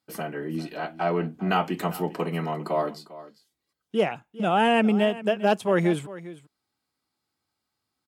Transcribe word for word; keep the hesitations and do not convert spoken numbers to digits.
defender. He's, I, I would not be comfortable putting him on guards. Yeah, no, I mean that, that that's where he was